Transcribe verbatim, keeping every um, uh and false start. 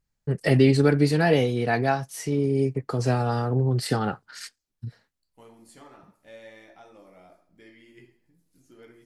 E devi supervisionare i ragazzi, che cosa, come funziona? Come funziona? Eh, allora, devi supervisare.